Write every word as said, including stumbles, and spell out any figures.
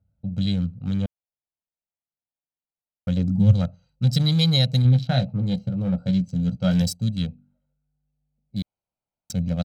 Блин, у меня болит горло. Но тем не менее это не мешает мне всё равно находиться в виртуальной студии. И для вас